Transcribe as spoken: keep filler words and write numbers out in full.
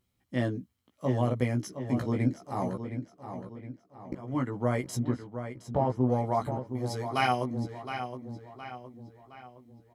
and a and lot of bands, including our, including our, including our. I wanted to write some, balls to the wall rock and roll music, loud, loud, loud, loud.